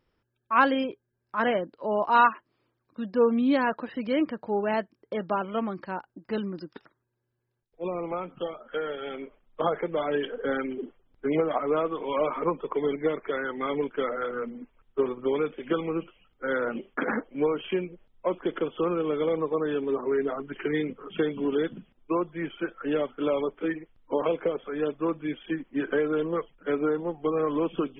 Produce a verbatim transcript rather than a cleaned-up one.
cali careed oo ah gudoomiyaha ku-xigeenka koowaad ee baarlamanka galmudug. walaal maanta waxaa ka dhacay degmada Cadaado oo ah xarunta kumeel gaarka ee maamulka dowlad goboleedka galmudug mooshin codka kalsoonida lagala noqonayo madaxweyne cabdikariin xuseen guuleed doodiisa ayaa bilaabatay oo halkaas ayaa doodiisii iyo eedeymo eedeymo badan loo soo